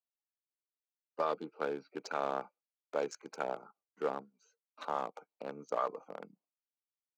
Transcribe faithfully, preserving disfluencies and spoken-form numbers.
Barbie plays guitar, bass guitar, drums, harp and xylophone.